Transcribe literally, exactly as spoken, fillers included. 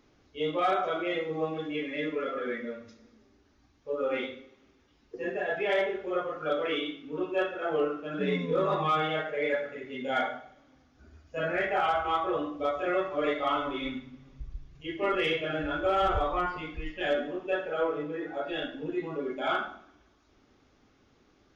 எவ்வாறு பல்வேறு உருவங்கள் நீர் நினைவு கொள்ளப்பட வேண்டும். பொருளுரை. சென்ற அத்தியாயத்தில் கூறப்பட்டுள்ளபடி முருகர் கடவுள் தனது யோக மாயாக திரையிடப்பட்டிருக்கின்றார். சரணடைந்த ஆத்மாக்களும் பக்தர்களும் அவரை காண முடியும். இப்பொழுது தனது நண்பரான பகவான் ஸ்ரீ கிருஷ்ணர் முருகர் கடவுள் என்பதில் அர்ஜுனன் உறுதி கொண்டு விட்டான்.